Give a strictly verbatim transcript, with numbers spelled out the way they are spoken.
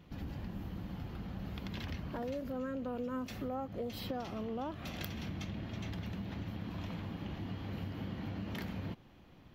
ayaan samayn doonaa vlog insha Allah.